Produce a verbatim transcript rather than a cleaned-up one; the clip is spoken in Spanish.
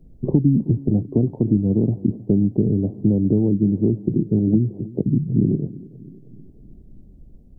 Kubi es el actual coordinador asistente en la Shenandoah University en Winston-Salem, Virginia.